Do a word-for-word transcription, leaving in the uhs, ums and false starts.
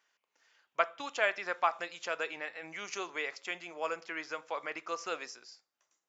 But two charities have partnered each other in an unusual way, exchanging volunteerism for medical services.